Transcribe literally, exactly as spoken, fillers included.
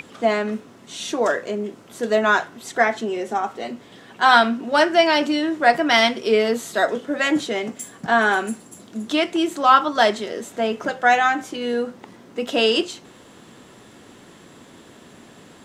them short, and so they're not scratching you as often. Um, one thing I do recommend is start with prevention. Um, get these lava ledges. They clip right onto the cage.